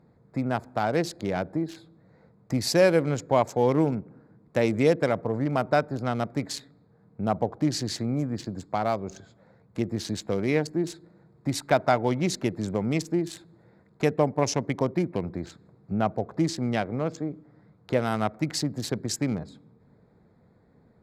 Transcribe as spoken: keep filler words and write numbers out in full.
την αυταρέσκειά της, τις έρευνες που αφορούν τα ιδιαίτερα προβλήματά της να αναπτύξει, να αποκτήσει συνείδηση της παράδοσης και της ιστορίας της, της καταγωγής και της δομής της και των προσωπικότητων της, να αποκτήσει μια γνώση και να αναπτύξει τις επιστήμες.